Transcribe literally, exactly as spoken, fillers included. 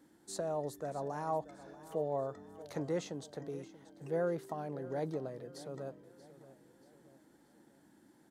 cells that allow for conditions to be very finely regulated so that